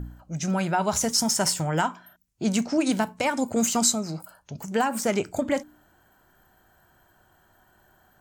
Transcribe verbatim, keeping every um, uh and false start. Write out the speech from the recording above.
Du moins, il va avoir cette sensation-là. Et du coup, il va perdre confiance en vous. Donc là, vous allez complètement